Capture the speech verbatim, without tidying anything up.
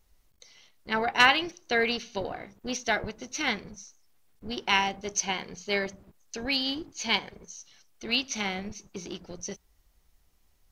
Now we're adding thirty-four. We start with the tens. We add the tens. There are three tens. Three tens is equal to